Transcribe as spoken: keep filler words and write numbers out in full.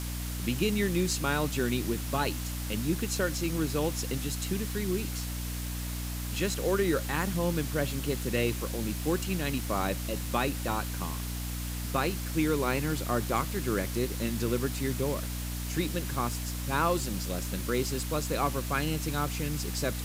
Begin your new smile journey with Byte, and you could start seeing results in just two to three weeks. Just order your at-home impression kit today for only fourteen ninety-five at Byte dot com. Byte clear aligners are doctor-directed and delivered to your door. Treatment costs thousands less than braces, plus they offer financing options, accept